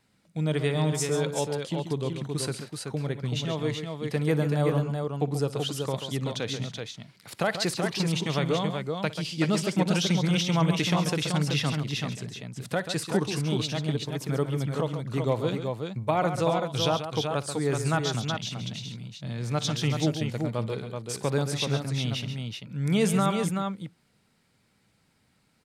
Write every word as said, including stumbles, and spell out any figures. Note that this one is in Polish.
unerwiający od kilku do kilkuset komórek mięśniowych i ten jeden neuron, neuron pobudza to wszystko jednocześnie. W trakcie skurczu mięśniowego takich jednostek motorycznych w mięśniu mamy tysiące, czasami dziesiątki tysięcy. W trakcie skurczu mięśnia, kiedy powiedzmy robimy krok biegowy, bardzo rzadko pracuje znaczna część mięśni. Znaczna część włókien tak naprawdę składających się na ten mięsień. Nie znam i